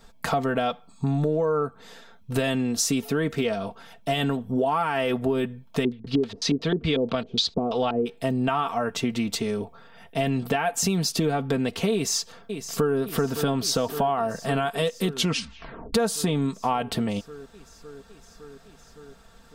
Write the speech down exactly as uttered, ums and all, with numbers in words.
covered up more than C three P O? And why would they give C three P O a bunch of spotlight and not R two D two? And that seems to have been the case for for the film so far. And I, it, it just does seem odd to me.